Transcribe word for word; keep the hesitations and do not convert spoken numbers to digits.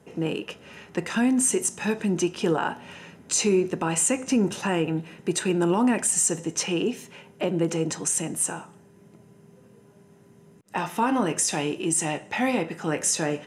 technique, the cone sits perpendicular to the bisecting plane between the long axis of the teeth and the dental sensor. Our final X-ray is a periapical X-ray